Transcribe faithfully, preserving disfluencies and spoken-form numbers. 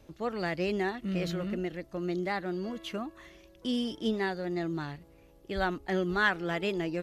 por la arena, que uh-huh. es lo que me recomendaron mucho, y, y nado en el mar. Y la, el mar, la arena, yo